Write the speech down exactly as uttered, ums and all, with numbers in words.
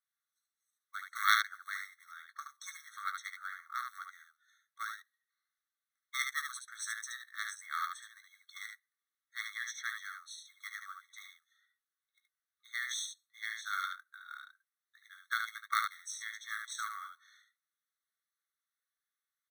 like go out of your way and be like, I'm giving you the option, I'm off on you, but if it was presented as the option that you get, hey, here's Trey Jones, you get him on your team, here's, here's, uh, uh, you know, Donovan Buckets, here's Jeremy Soma,